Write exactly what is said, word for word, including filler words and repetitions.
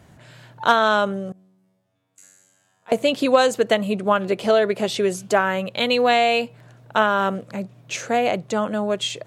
Um, I think he was, but then he wanted to kill her because she was dying anyway. Um, I Trey, I don't know which